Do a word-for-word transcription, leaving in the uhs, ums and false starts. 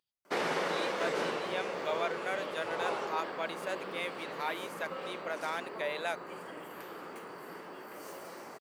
ई अधिनियम governor general आ परिषद कें विधायी शक्ति प्रदान कयलक।